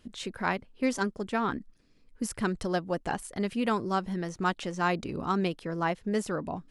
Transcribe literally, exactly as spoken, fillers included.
she cried. "Here's Uncle John, who's come to live with us, and if you don't love him as much as I do, I'll make your life miserable."